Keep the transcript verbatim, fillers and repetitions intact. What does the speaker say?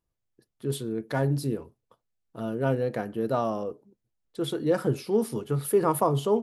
就是干净，呃，让人感觉到就是也很舒服，就是非常放松。